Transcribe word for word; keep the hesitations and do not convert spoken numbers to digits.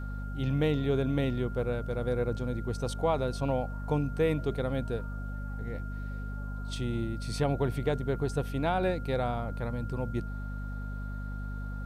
il meglio del meglio per, per avere ragione di questa squadra. Sono contento chiaramente perché ci, ci siamo qualificati per questa finale, che era chiaramente un obiettivo.